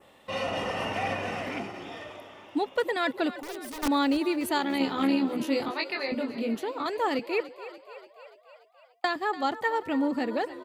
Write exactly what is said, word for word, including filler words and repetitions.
முப்பது நாட்களுக்குள் நீதி விசாரணை ஆணையம் ஒன்றை அமைக்க வேண்டும் என்று அந்த அறிக்கை வர்த்தக பிரமுகர்கள்